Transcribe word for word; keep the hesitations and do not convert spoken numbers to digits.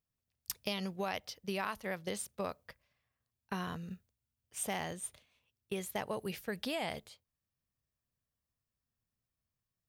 And what the author of this book um, says is that what we forget